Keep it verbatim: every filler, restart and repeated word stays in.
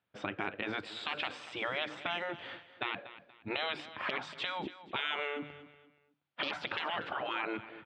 like that is it's such a serious thing that news has to um has to cover it for one.